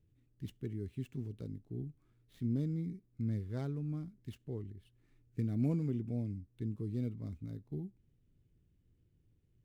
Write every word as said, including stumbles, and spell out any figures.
της περιοχής του Βοτανικού σημαίνει μεγάλωμα της πόλης. Δυναμώνουμε λοιπόν την οικογένεια του Παναθηναϊκού